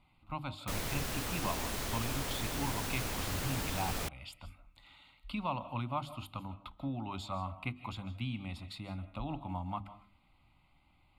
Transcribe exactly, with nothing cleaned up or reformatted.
Professori Erkki Kivalo oli yksi Urho Kekkosen henkilääkäreistä. Kivalo oli vastustanut kuuluisaa Kekkosen viimeiseksi jäänyttä ulkomaanmatkaa.